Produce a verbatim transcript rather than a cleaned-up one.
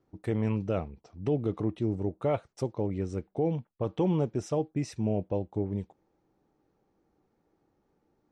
Комендант долго крутил в руках, цокал языком, потом написал письмо полковнику.